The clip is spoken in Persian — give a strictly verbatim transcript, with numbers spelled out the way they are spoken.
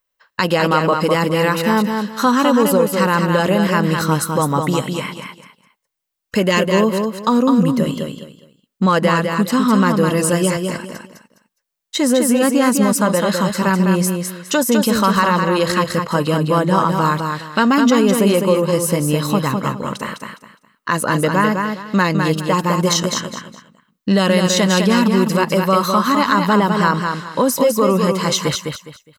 اگر من با پدر میرفتم، خواهر بزرگترم لارن هم میخواست با ما بیاید. پدر گفت آروم میدوی. مادر کوتاه آمد و رضایت داد. چیز زیادی از مسابقه خاطرم نیست جز اینکه خواهرم روی خط پایان بالا آورد و من جایزه گروه سنی خودم را بردم. از آن به بعد من یک دونده شدم. لارن شناگر بود و اوا خواهر اولم هم عضو گروه تشویق.